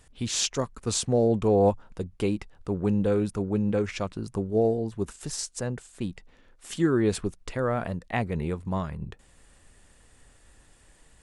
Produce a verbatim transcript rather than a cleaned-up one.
He struck the small door, the gate, the windows, the window shutters, the walls, with fists and feet, furious with terror and agony of mind.